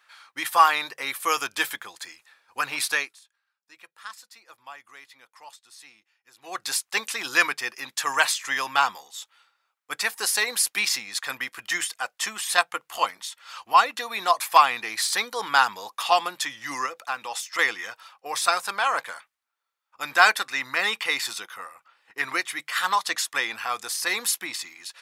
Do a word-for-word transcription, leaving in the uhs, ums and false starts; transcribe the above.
We find a further difficulty when he states, "The capacity of migrating across the sea is more distinctly limited in terrestrial mammals. But if the same species can be produced at two separate points, why do we not find a single mammal common to Europe and Australia or South America? Undoubtedly many cases occur in which we cannot explain how the same species